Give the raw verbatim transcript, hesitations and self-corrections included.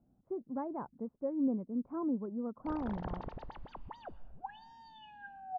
Sit right up this very minute and tell me what you are crying about.